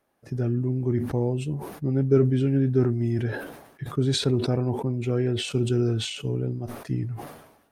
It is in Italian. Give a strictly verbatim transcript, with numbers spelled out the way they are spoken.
dal lungo riposo, non ebbero bisogno di dormire, e così salutarono con gioia il sorgere del sole al mattino.